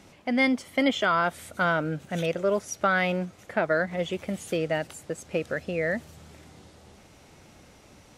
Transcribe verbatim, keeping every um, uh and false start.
And then to finish off, um, I made a little spine cover. As you can see, that's this paper here.